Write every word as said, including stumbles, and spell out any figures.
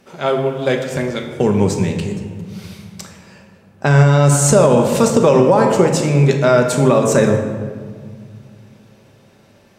I would like to thank them. Almost naked. Uh, so, first of all, why creating a tool outside of